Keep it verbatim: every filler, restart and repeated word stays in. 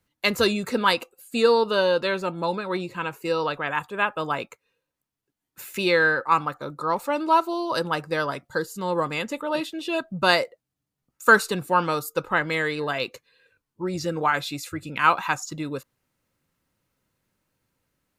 And so you can like feel the, there's a moment where you kind of feel like right after that, the like fear on like a girlfriend level and like their like personal romantic relationship. But first and foremost, the primary like reason why she's freaking out has to do with